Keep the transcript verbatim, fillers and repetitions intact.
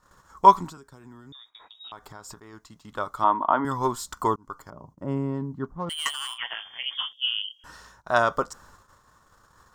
Welcome to the Cutting Room podcast of A O T G dot com. I'm your host, Gordon Burkell, and you're probably... Uh, but